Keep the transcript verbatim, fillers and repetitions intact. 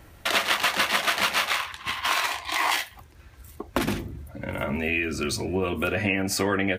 And on these, there's a little bit of hand sorting.